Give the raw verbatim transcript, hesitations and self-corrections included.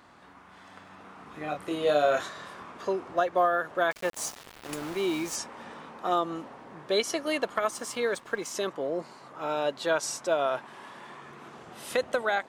I got the uh, light bar brackets, and then these. Um, basically the process here is pretty simple. Uh, just uh, fit the rack